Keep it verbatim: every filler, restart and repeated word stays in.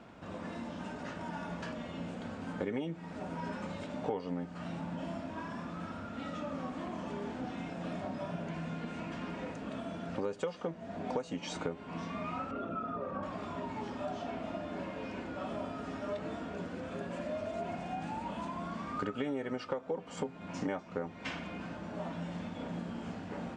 Ремень кожаный. Застежка классическая. Крепление ремешка к корпусу мягкое.